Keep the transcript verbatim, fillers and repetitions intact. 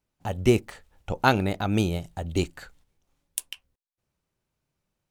adek to ang' ne amiye adek.